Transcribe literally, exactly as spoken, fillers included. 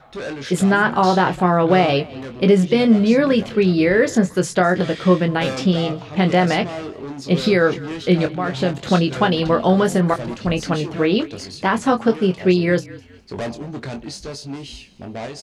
is not all that far away. It has been nearly three years since the start of the COVID nineteen pandemic. And here in March of twenty twenty, we're almost in March of twenty twenty-three. That's how quickly three years.